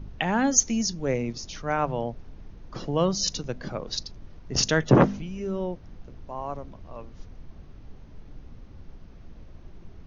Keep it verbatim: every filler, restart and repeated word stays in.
as these waves travel close to the coast, they start to feel the bottom of